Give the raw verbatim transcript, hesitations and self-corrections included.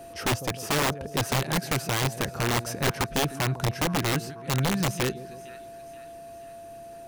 Trusted Syrup is an exercise that collects entropy from contributors and uses it